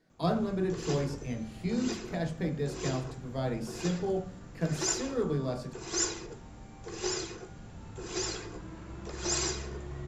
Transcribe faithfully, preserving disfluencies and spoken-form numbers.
unlimited choice, and huge cash pay discounts to provide a simple, considerably less expensive